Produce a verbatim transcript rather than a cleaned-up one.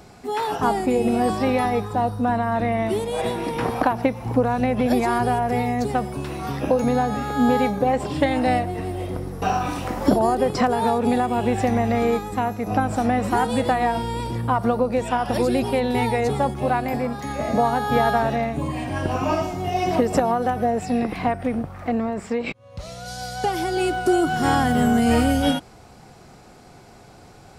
आपकी एनिवर्सरी का एक साथ मना रहे हैं, काफ़ी पुराने दिन याद आ रहे हैं सब। उर्मिला मेरी बेस्ट फ्रेंड है, बहुत अच्छा लगा उर्मिला भाभी से मैंने एक साथ इतना समय साथ बिताया। आप लोगों के साथ होली खेलने गए, सब पुराने दिन बहुत याद आ रहे हैं। फिर से all the best and happy anniversary. पहली पुहार में